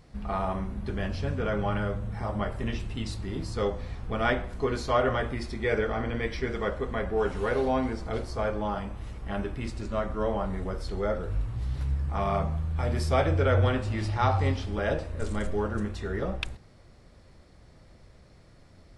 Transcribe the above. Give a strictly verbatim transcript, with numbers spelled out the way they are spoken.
um, dimension that I want to have my finished piece be. So when I go to solder my piece together, I'm going to make sure that I put my boards right along this outside line and the piece does not grow on me whatsoever. Uh, I decided that I wanted to use half inch lead as my border material.